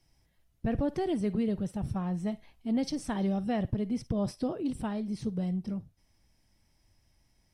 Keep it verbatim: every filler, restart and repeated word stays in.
Per poter eseguire questa fase è necessario aver predisposto il file di subentro.